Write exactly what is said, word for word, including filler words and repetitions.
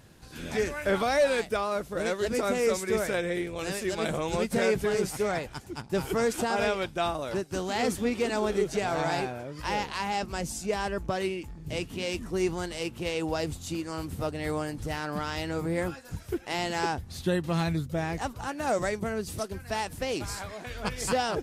Dude, if I had a dollar for every time somebody said, "Hey, you want to see my homo tattoo?" Let me tell you a funny story. The first time I'd have a dollar. The, the last weekend I went to jail, right? I, I have my Seattle buddy, a k a. Cleveland, a k a wife's cheating on him, fucking everyone in town, Ryan over here. And uh, straight behind his back. I, I know, right in front of his fucking fat face. So